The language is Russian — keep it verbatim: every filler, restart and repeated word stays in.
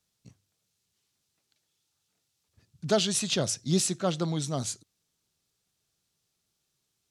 Даже сейчас, если каждому из нас